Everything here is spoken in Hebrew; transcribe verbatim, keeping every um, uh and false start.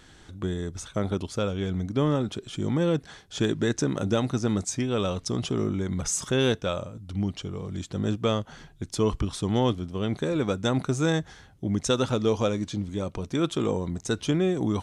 בשחקן כדורסל אריאל מקדונלד, שהיא אומרת שבעצם אדם כזה מצהיר על הרצון שלו למסחר את הדמות שלו, להשתמש בה לצורך פרסומות ודברים כאלה, ואדם כזה, הוא מצד אחד לא יכול להגיד שנפגע הפרטיות שלו, מצד שני, הוא